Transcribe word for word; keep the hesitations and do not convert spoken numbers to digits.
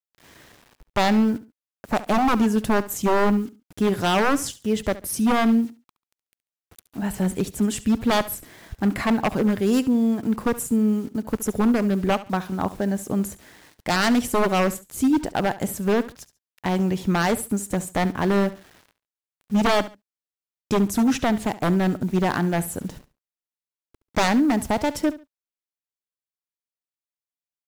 dann verändere die Situation, geh raus, geh spazieren, was weiß ich, zum Spielplatz. Man kann auch im Regen einen kurzen, eine kurze Runde um den Block machen, auch wenn es uns gar nicht so rauszieht, aber es wirkt eigentlich meistens, dass dann alle wieder den Zustand verändern und wieder anders sind. Dann, mein zweiter Tipp,